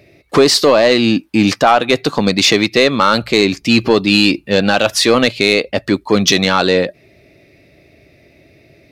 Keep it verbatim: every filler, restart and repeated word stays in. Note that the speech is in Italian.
questo è il, il target, come dicevi te, ma anche il tipo di eh, narrazione che è più congeniale.